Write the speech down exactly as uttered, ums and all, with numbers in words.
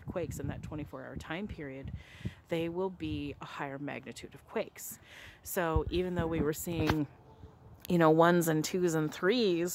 quakes in that twenty-four hour time period, they will be a higher magnitude of quakes. So even though we were seeing, you know, ones and twos and threes